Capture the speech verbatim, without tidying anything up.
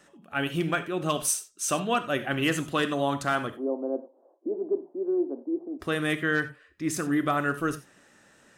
I mean, he might be able to help somewhat. Like, I mean, he hasn't played in a long time, like real minutes. He's a good shooter. He's a decent playmaker, decent rebounder for his.